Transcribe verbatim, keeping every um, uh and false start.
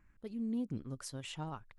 but you needn't look so shocked.